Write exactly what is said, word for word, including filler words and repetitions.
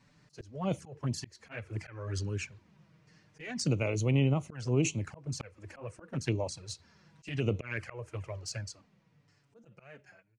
It says, why four point six K for the camera resolution? The answer to that is we need enough resolution to compensate for the color frequency losses due to the Bayer color filter on the sensor. With the Bayer pattern,